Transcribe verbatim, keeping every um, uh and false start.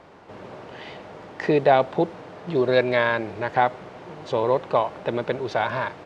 คือดาวพุธอยู่เรือนงานนะครับโสรถเกาะแต่มันเป็นอุตสาหะ